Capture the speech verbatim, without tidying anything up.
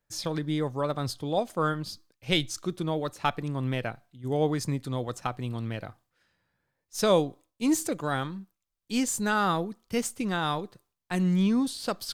necessarily be of relevance to law firms, hey, it's good to know what's happening on Meta. You always need to know what's happening on Meta. So Instagram is now testing out a new subscription